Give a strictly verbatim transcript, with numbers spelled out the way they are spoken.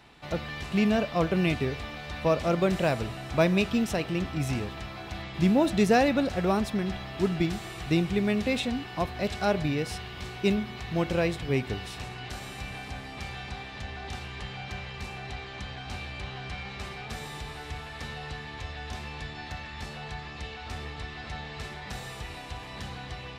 a cleaner alternative for urban travel by making cycling easier. The most desirable advancement would be the implementation of H R B S in motorized vehicles.